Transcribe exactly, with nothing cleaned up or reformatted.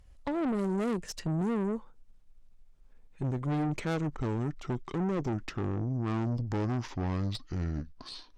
all my legs to know." And the green caterpillar took another turn round the butterfly's eggs.